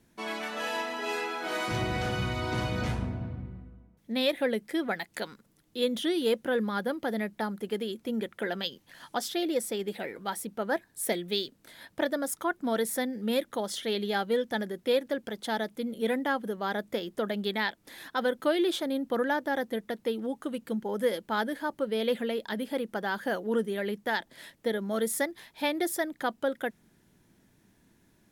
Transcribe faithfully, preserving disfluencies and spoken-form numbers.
நேயர்களுக்கு வணக்கம். இன்று ஏப்ரல் மாதம் பதினெட்டாம் தேதி திங்கட்கிழமை. ஆஸ்திரேலிய செய்திகள் வாசிப்பவர் செல்வி. பிரதமர் ஸ்காட் மோரிசன் மேற்கு ஆஸ்திரேலியாவில் தனது தேர்தல் பிரச்சாரத்தின் இரண்டாவது வாரத்தை தொடங்கினார். அவர் கோயிலிஷனின் பொருளாதார திட்டத்தை ஊக்குவிக்கும் போது பாதுகாப்பு வேலைகளை அதிகரிப்பதாக உறுதியளித்தார். திரு மோரிசன் ஹெண்டர்சன் கப்பல் கட்